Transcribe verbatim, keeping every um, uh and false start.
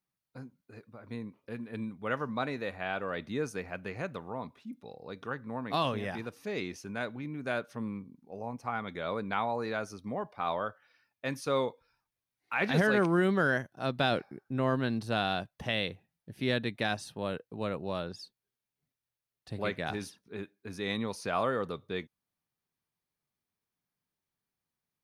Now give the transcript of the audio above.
I mean, and, and whatever money they had or ideas they had, they had the wrong people. Like Greg Norman oh, can't yeah. be the face. And that we knew that from a long time ago. And now all he has is more power. And so I just I heard like, a rumor about Norman's uh, pay. If you had to guess what, what it was, take like a guess. His, his annual salary or the big